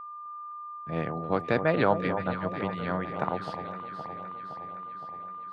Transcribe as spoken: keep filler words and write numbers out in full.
É, o rock é melhor mesmo, na minha opinião e tal.